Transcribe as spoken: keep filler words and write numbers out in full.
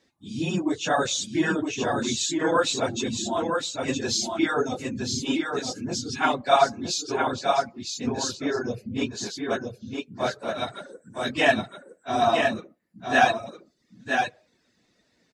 Ye which are spiritual, restore such a one in the spirit of in the meekness. And this is how God this is how God restores in the spirit of meekness. But, but uh, again, uh, again, that that